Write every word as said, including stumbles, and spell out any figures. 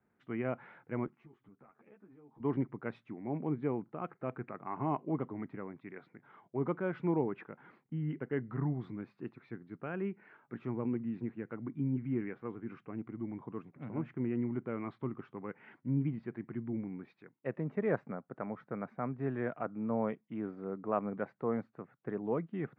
что я прямо чувствую, так, это сделал художник по костюмам, он сделал так, так и так, ага, ой, какой материал интересный, ой, какая шнуровочка, и такая грузность этих всех деталей, причем во многие из них я как бы и не верю, я сразу вижу, что они придуманы художниками-постановщиками, uh-huh. я не улетаю настолько, чтобы не видеть этой придуманности. Это интересно, потому что на самом деле одно из главных достоинств трилогии в